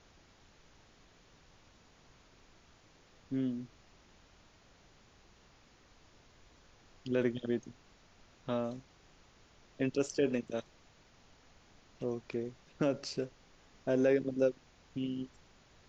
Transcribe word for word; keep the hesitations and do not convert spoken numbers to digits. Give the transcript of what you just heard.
हम्म। लड़कियां भी थी। हाँ। इंटरेस्टेड नहीं था। ओके। अच्छा। अलग मतलब। हम्म।